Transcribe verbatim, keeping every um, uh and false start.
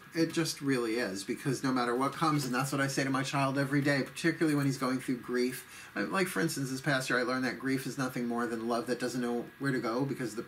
It just really is, because no matter what comes, and that's what I say to my child every day, particularly when he's going through grief. Like, for instance, as pastor, I learned that grief is nothing more than love that doesn't know where to go because the